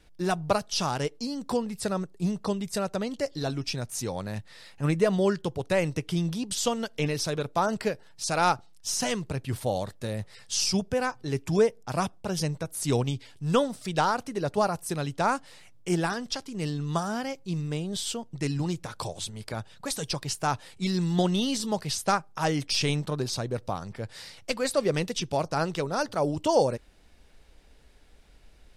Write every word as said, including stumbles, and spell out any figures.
l'abbracciare incondiziona- incondizionatamente l'allucinazione. È un'idea molto potente che in Gibson e nel cyberpunk sarà sempre più forte. Supera le tue rappresentazioni, non fidarti della tua razionalità e lanciati nel mare immenso dell'unità cosmica. Questo è ciò che sta, il monismo che sta al centro del cyberpunk. E questo ovviamente ci porta anche a un altro autore.